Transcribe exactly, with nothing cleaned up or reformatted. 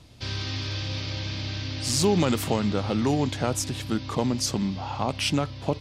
So, meine Freunde, hallo und herzlich willkommen zum Hartschnack-Podcast.